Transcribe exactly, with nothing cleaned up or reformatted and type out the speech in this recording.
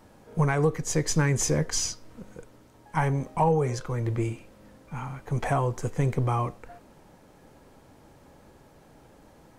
When I look at six nine six, I'm always going to be uh, compelled to think about